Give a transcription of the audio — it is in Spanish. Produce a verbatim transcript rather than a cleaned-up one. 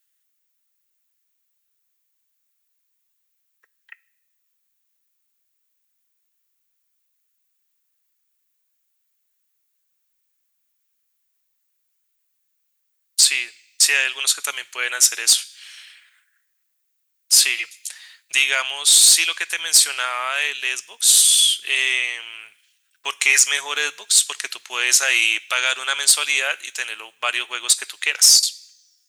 Sí, sí, hay algunos que también pueden hacer eso. Sí, digamos, sí lo que te mencionaba del Xbox, em, porque es mejor Xbox, porque tú puedes ahí pagar una mensualidad y tener los varios juegos que tú quieras.